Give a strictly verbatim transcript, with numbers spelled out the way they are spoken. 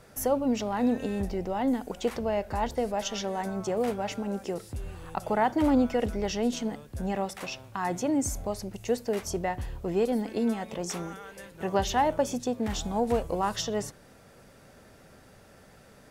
С особым желанием и индивидуально, учитывая каждое ваше желание, делаю ваш маникюр. Аккуратный маникюр для женщины не роскошь, а один из способов чувствовать себя уверенно и неотразимо. Приглашаю посетить наш новый лакшери